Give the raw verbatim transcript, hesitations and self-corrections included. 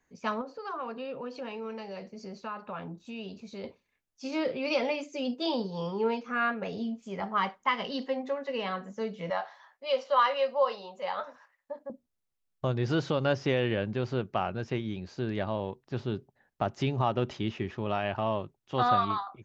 小红书的话，我就我喜欢用那个，就是刷短剧，就是其实有点类似于电影，因为它每一集的话大概一分钟这个样子，所以觉得越刷越过瘾，这样。哦，你是说那些人就是把那些影视，然后就是把精华都提取出来，然后做成一哦，一